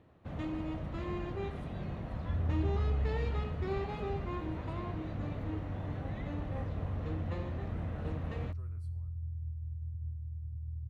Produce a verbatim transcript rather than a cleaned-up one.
Enjoy this one.